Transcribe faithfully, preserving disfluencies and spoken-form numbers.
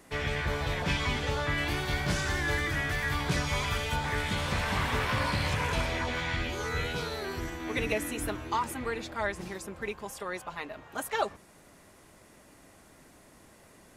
We're gonna go see some awesome British cars and hear some pretty cool stories behind them. Let's go.